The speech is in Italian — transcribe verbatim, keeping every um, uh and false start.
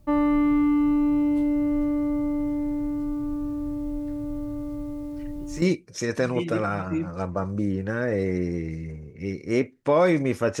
Sì, si è tenuta la, la bambina e, e- e poi mi faceva